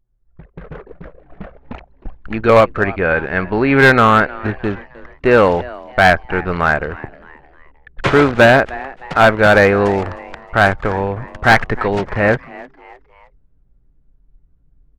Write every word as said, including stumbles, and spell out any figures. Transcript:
you go up pretty good. And believe it or not, this is still faster than ladder. To prove that, I've got a little practical practical test.